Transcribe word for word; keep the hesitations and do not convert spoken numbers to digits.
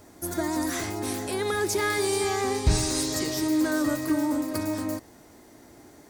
И молчание, тишина вокруг.